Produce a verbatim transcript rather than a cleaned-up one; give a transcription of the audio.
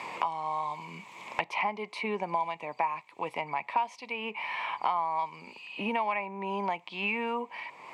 um, attended to the moment they're back within my custody. Um, you know what I mean? Like, you